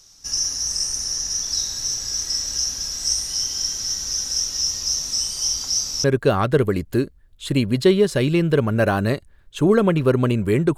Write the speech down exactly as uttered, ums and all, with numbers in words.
னருக்கு ஆதரவளித்து ஸ்ரீ விஜய சைலேந்திர மன்னரான சூளமணிவர்மனின் வேண்டுகோளுக்கு